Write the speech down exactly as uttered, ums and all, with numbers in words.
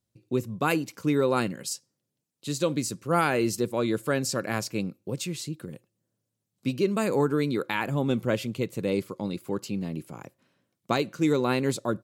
with Bite clear aligners. Just don't be surprised if all your friends start asking, what's your secret? Begin by ordering your at-home impression kit today for only fourteen ninety-five dollars. Bite clear aligners are